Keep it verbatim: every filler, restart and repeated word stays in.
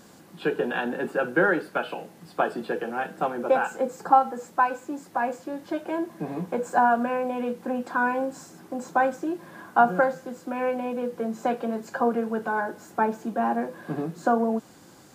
chicken, and it's a very special spicy chicken, right? Tell me about it's, that. It's called the Spicy Spicier Chicken. Mm-hmm. It's uh, marinated three times in spicy. Uh, mm-hmm. First it's marinated, then second it's coated with our spicy batter. Mm-hmm. So when we